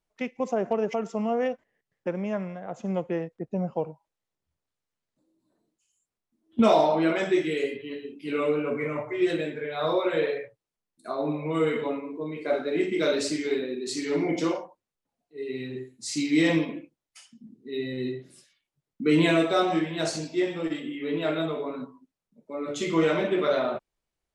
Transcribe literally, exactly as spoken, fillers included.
qué cosas de jugar de falso nueve terminan haciendo que, que esté mejor? No, obviamente que, que, que lo, lo que nos pide el entrenador eh, a un nueve con, con mis características le sirve, le sirve mucho. Eh, si bien eh, venía notando y venía sintiendo y, y venía hablando con, con los chicos, obviamente, para,